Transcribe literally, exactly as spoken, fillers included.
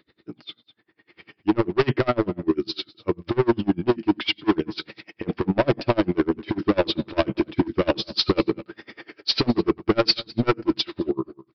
You know, Wake Island was a very unique experience, and from my time there in two thousand five to two thousand seven, some of the best methods for